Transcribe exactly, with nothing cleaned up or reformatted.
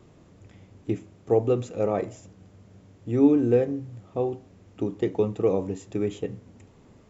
if problems arise you learn how to take control of the situation